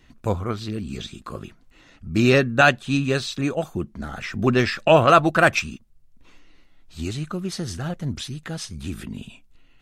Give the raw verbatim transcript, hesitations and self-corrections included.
pohrozil Jiříkovi. Běda ti, jestli ochutnáš, budeš o hlavu kratší. Jiříkovi se zdál ten příkaz divný.